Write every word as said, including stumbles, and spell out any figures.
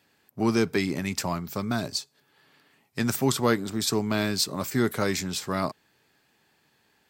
Will there be any time for Maz? In The Force Awakens, we saw Maz on a few occasions throughout